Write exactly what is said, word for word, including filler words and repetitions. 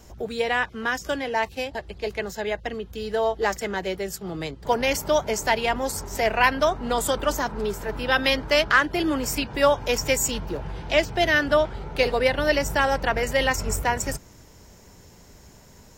hubiera más tonelaje que el que nos había permitido la SEMARNAT en su momento. Con esto estaríamos cerrando nosotros administrativamente ante el municipio este sitio, esperando que el gobierno del estado a través de las instancias